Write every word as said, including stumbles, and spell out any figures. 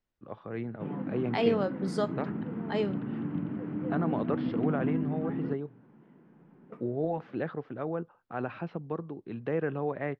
الآخرين أو أيًا كان، أيوه بالضبط، صح؟ أيوه. أنا ما أقدرش أقول عليه إن هو وِحِش زيّهم، وهو في الآخر وفي الأول على حسب برضه الدايرة اللي هو قاعد